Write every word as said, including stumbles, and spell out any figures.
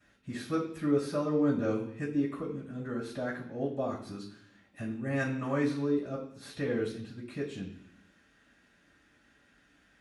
He slipped through a cellar window, hid the equipment under a stack of old boxes, and ran noisily up the stairs into the kitchen.